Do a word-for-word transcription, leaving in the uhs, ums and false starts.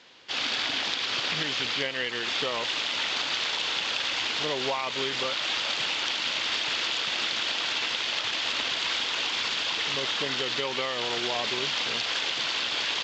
Here's the generator itself. A little wobbly, but most things I build are a little wobbly. So.